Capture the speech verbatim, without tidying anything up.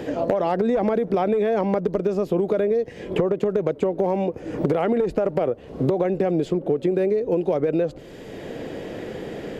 और अगली हमारी प्लानिंग है, हम मध्य प्रदेश से शुरू करेंगे। छोटे छोटे बच्चों को हम ग्रामीण स्तर पर दो घंटे हम निःशुल्क कोचिंग देंगे, उनको अवेयरनेस